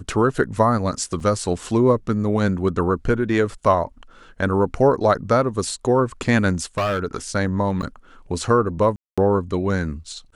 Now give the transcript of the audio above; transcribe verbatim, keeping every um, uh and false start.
With terrific violence, the vessel flew up in the wind with the rapidity of thought, and a report like that of a score of cannons fired at the same moment was heard above the roar of the winds.